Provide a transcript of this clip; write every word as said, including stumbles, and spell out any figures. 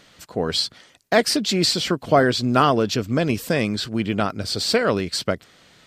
Of course, exegesis requires knowledge of many things we do not necessarily expect.